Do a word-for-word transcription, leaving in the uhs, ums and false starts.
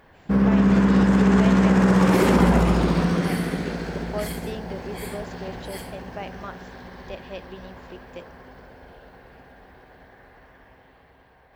Finally, they went back to the hotel, depositing the visible scratches and bite marks that had been inflicted.